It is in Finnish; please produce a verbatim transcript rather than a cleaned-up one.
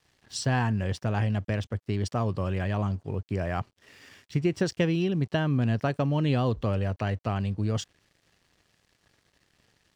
säännöistä lähinnä perspektiivistä autoilija, jalankulkija. Ja sitten itse asiassa kävi ilmi tämmöinen, että aika moni autoilija taitaa niin kuin jos